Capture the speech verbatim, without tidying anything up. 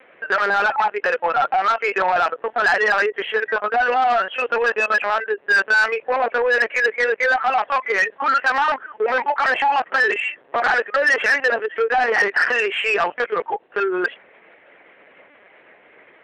انا لا ما في تليفونات، ما في جوالات، اتصل عليها رئيس الشركه فقال والله شو سويت يا باشمهندس سامي؟ والله سوينا كذا كذا كذا. خلاص اوكي كله تمام ومن بكره ان شاء الله تبلش. طبعا تبلش عندنا في السودان يعني تخلي الشيء او تتركه في